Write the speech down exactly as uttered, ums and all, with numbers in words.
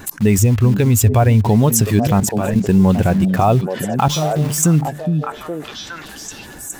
De exemplu, încă mi se pare incomod să fiu transparent în mod radical, așa cum sunt.